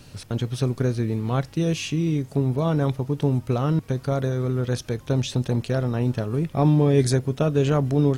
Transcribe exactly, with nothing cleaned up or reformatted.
A început să lucreze din martie și cumva ne-am făcut un plan pe care îl respectăm și suntem chiar înaintea lui. Am executat deja bunuri